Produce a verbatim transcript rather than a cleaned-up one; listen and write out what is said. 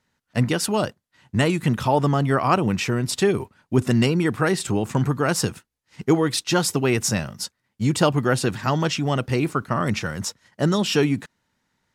And guess what? Now you can call them on your auto insurance too with the Name Your Price tool from Progressive. It works just the way it sounds. You tell Progressive how much you want to pay for car insurance, and they'll show you